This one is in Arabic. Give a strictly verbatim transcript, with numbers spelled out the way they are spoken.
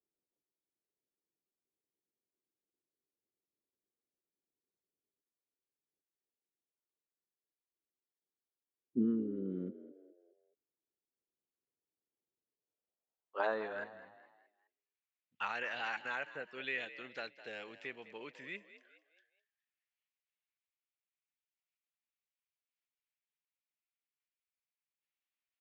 إمم. أيوه، أيوه. عار أنا عرفت هتقول إيه، هتقول بتاعة أوتيه بابا أوتي دي؟